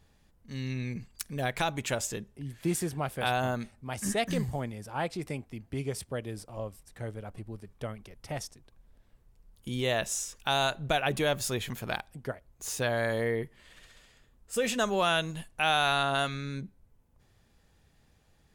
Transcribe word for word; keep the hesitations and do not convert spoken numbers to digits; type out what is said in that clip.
Mm, no, it can't be trusted. This is my first um, point. My second point is I actually think the bigger spreaders of COVID are people that don't get tested. Yes, uh, but I do have a solution for that. Great. So, solution number one, um,